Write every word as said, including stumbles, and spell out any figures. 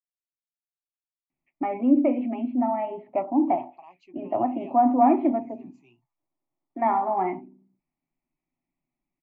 Mas, infelizmente, não é isso que acontece. Então, assim, quanto antes você... Não, não é.